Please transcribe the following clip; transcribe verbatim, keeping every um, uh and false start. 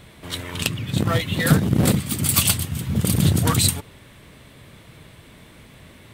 Just right here. Works